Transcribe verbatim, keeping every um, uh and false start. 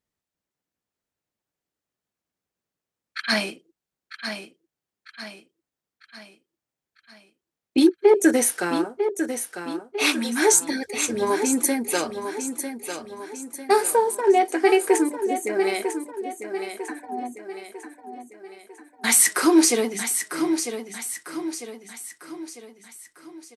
はい。はい。はい。はい。はい。ヴィンチェンツォですヴィンチか？ェンツォですか？ヴィンチェンえ、ツォですか？見ました、え、私もヴィン見ました、チェンツォ。私もヴィンチェンツォ。あ、そうそう、ネットフリックスのやつですよね。あ、すっごい面白いです。あ、すっごい面白いです。あ、すっごい面白いです。あ、すっごい面白いです。